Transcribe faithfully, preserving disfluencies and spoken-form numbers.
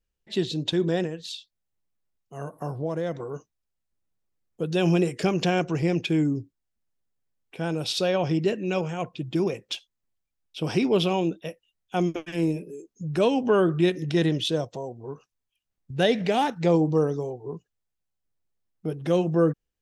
matches in two minutes or, or whatever. But then when it come time for him to kind of sell, he didn't know how to do it. So he was on, I mean, Goldberg didn't get himself over. They got Goldberg over, but Goldberg